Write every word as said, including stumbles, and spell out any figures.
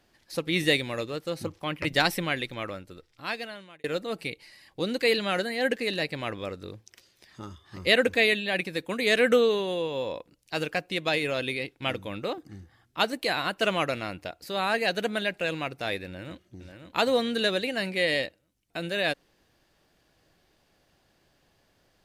ಸ್ವಲ್ಪ ಈಸಿಯಾಗಿ ಮಾಡೋದು ಅಥವಾ ಸ್ವಲ್ಪ ಕ್ವಾಂಟಿಟಿ ಜಾಸ್ತಿ ಮಾಡಲಿಕ್ಕೆ ಮಾಡುವಂಥದ್ದು. ಆಗ ನಾನು ಮಾಡಿರೋದು ಓಕೆ, ಒಂದು ಕೈಯಲ್ಲಿ ಮಾಡೋದನ್ನ ಎರಡು ಕೈಯಲ್ಲಿ ಯಾಕೆ ಮಾಡಬಾರ್ದು, ಎರಡು ಕೈಯಲ್ಲಿ ಅಡಿಕೆ ತೆಕ್ಕೊಂಡು ಎರಡು ಅದರ ಕತ್ತಿಯ ಬಾಯಿ ಇರೋ ಅಲ್ಲಿಗೆ ಮಾಡಿಕೊಂಡು ಅದಕ್ಕೆ ಆ ಥರ ಮಾಡೋಣ ಅಂತ. ಸೊ ಹಾಗೆ ಅದರ ಮೇಲೆ ಟ್ರಯಲ್ ಮಾಡ್ತಾ ಇದ್ದೆ ನಾನು. ಅದು ಒಂದು ಲೆವೆಲ್ಗೆ ನನಗೆ ಅಂದರೆ